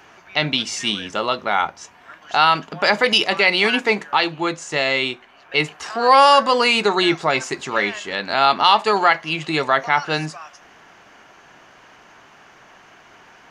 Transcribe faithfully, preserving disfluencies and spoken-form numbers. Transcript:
N B Cs. I like that. Um, but I think, the, again, the only thing I would say is probably the replay situation. Um, after a wreck, usually a wreck happens.